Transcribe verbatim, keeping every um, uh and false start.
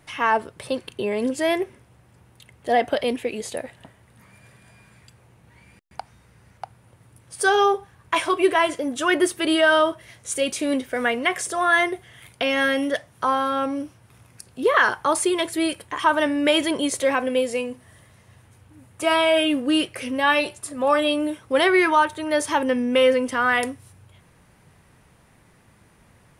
have pink earrings in that I put in for Easter. So I hope you guys enjoyed this video. Stay tuned for my next one, and um yeah, I'll see you next week. Have an amazing Easter. Have an amazing day, week, night, morning, whenever you're watching this. Have an amazing time.